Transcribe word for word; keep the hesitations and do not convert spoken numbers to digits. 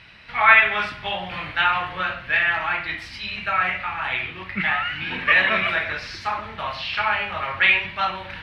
I was born, thou wert there, I did see thy eye look at me, verily like the sun doth shine on a rain puddle.